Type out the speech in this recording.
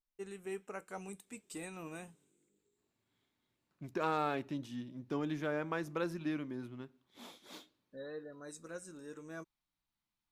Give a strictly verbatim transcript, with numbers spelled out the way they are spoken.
Ele veio pra cá muito pequeno, né? Ent- Ah, entendi. Então ele já é mais brasileiro mesmo, né? É, ele é mais brasileiro. Minha